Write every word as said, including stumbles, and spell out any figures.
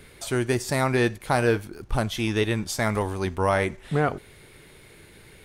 So they sounded kind of punchy. They didn't sound overly bright. Yeah.